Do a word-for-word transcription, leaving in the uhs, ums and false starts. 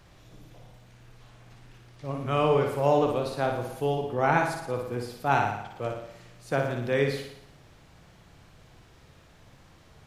Don't know if all of us have a full grasp of this fact, but seven days